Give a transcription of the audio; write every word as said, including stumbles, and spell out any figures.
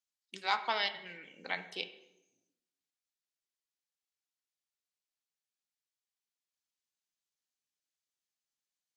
L'acqua non è granché.